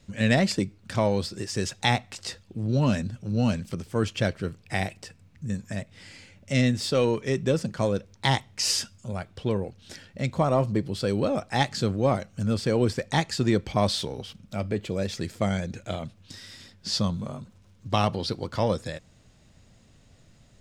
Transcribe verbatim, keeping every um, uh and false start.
And it actually calls, it says Act one, one for the first chapter of Act, then Act. And so it doesn't call it acts, like plural. And quite often people say, well, acts of what? And they'll say, oh, it's the Acts of the Apostles. I bet you'll actually find uh, some uh, Bibles that will call it that.